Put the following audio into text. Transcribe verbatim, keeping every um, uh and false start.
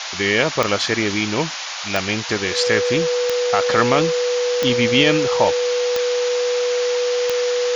La idea para la serie vino la mente de Steffi Ackermann y Vivien Hoff.